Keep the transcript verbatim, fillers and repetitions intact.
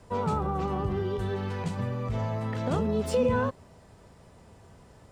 こんにちは。